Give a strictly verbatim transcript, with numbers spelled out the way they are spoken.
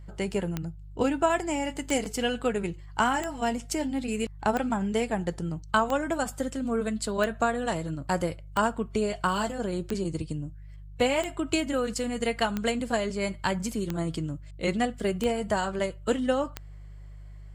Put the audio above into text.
പുറത്തേക്കിറങ്ങുന്നു. ഒരുപാട് നേരത്തെ തെരച്ചിലുകൾക്കൊടുവിൽ ആരോ വലിച്ചെറിഞ്ഞ രീതിയിൽ അവർ മന്ദയെ കണ്ടെത്തുന്നു. അവളുടെ വസ്ത്രത്തിൽ മുഴുവൻ ചോരപ്പാടുകളായിരുന്നു. അതെ, ആ കുട്ടിയെ ആരോ റേപ്പ് ചെയ്തിരിക്കുന്നു. പേരക്കുട്ടിയെ ദ്രോഹിച്ചതിനെതിരെ കംപ്ലൈന്റ് ഫയൽ ചെയ്യാൻ അജ്ജി തീരുമാനിക്കുന്നു. എന്നാൽ പ്രതിയായ ധാവളെ ഒരു ലോ